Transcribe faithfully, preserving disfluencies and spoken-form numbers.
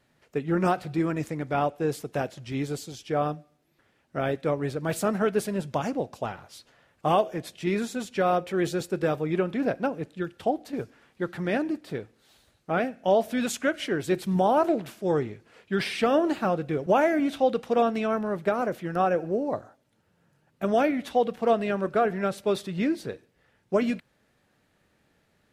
that you're not to do anything about this, that that's Jesus' job, right? Don't resist. My son heard this in his Bible class. Oh, it's Jesus' job to resist the devil. You don't do that. No, it, you're told to. You're commanded to, right? All through the Scriptures. It's modeled for you. You're shown how to do it. Why are you told to put on the armor of God if you're not at war? And why are you told to put on the armor of God if you're not supposed to use it? What are you